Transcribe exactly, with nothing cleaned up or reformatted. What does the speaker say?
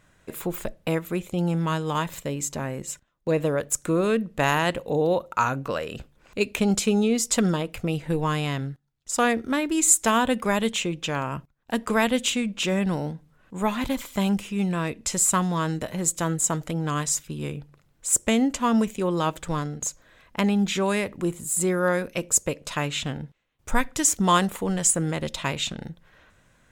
Grateful for everything in my life these days, whether it's good, bad, or ugly. It continues to make me who I am. So maybe start a gratitude jar, a gratitude journal. Write a thank you note to someone that has done something nice for you. Spend time with your loved ones and enjoy it with zero expectation. Practice mindfulness and meditation.